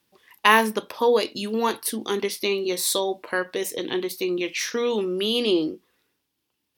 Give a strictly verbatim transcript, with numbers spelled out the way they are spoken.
as the poet, you want to understand your soul purpose and understand your true meaning